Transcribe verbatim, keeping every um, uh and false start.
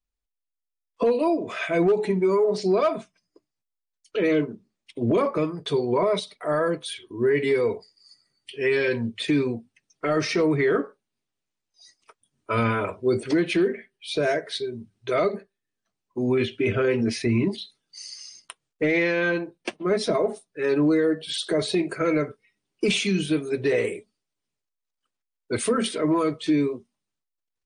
Hello, I welcome you all with love, and welcome to Lost Arts Radio, and to our show here uh, with Richard Sachs and Doug, who is behind the scenes, and myself, and we're discussing kind of issues of the day. But first, I want to